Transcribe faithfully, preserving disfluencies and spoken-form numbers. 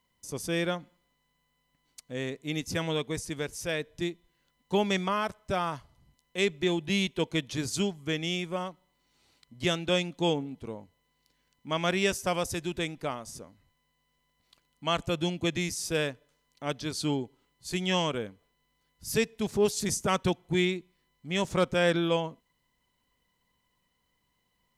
Stasera eh, iniziamo da questi versetti. Come Marta ebbe udito che Gesù veniva, gli andò incontro, ma Maria stava seduta in casa. Marta dunque disse a Gesù: Signore, se tu fossi stato qui, mio fratello